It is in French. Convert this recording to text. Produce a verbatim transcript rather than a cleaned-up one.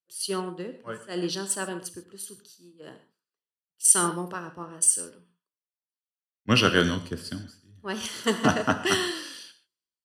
option de. Oui. Ça, les gens savent un petit peu plus où qui, euh, qui s'en vont par rapport à ça. Là. Moi, j'aurais une autre question aussi. Oui.